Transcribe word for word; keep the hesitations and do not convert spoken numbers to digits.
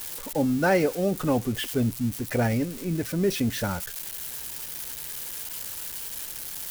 om nije oanknopingspunten te krijen yn de fermissingssaak.